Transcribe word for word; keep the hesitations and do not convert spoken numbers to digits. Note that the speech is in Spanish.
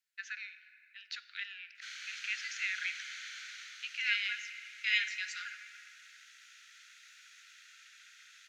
Es el, el, choco, el, el queso y se derrite. Y queda sí, pues qué delicioso.